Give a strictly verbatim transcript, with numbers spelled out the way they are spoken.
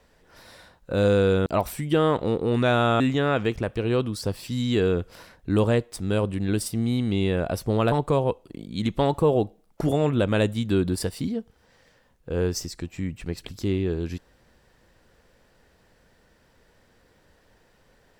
Euh, alors Fugain, on, on a un lien avec la période où sa fille euh, Laurette meurt d'une leucémie, mais euh, à ce moment-là, encore, il n'est pas encore au courant de la maladie de, de sa fille. Euh, c'est ce que tu, tu m'expliquais euh, juste.